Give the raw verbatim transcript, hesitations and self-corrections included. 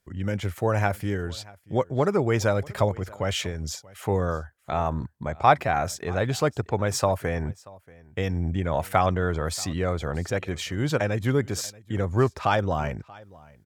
You mentioned four and a half years. What one of the ways I like to come up with questions for um, my podcast is I just like to put myself in, in you know, a founder's or a C E O's or an executive's shoes, and I do like this, you know, real timeline